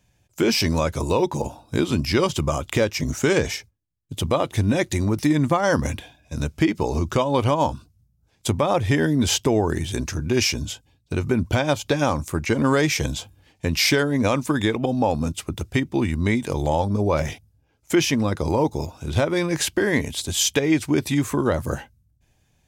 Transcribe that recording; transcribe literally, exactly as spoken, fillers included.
Fishing like a local isn't just about catching fish. It's about connecting with the environment and the people who call it home. It's about hearing the stories and traditions that have been passed down for generations and sharing unforgettable moments with the people you meet along the way. Fishing like a local is having an experience that stays with you forever.